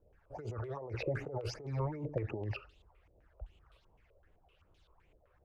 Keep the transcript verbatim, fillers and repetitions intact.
Fins arriba a la xifra dels tres mil títols.